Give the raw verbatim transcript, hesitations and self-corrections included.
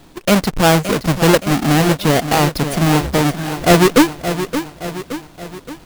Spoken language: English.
Enterprise Development Manager at Timothy.